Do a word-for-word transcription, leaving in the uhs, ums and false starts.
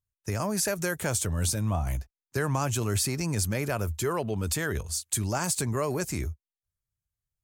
They always have their customers in mind. Their modular seating is made out of durable materials to last and grow with you.